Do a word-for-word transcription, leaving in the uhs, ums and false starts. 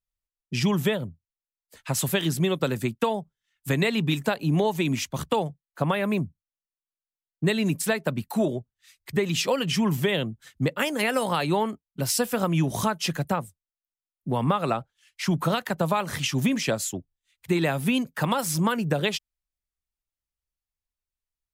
ז'ול ורן. הסופר הזמין אותה לביתו, ונלי בילתה עמו ועם משפחתו כמה ימים. נלי ניצלה את הביקור כדי לשאול את ז'ול ורן מאין היה לו רעיון לספר המיוחד שכתב. הוא אמר לה שהוא קרא כתבה על חישובים שעשו, כדי להבין כמה זמן יידרש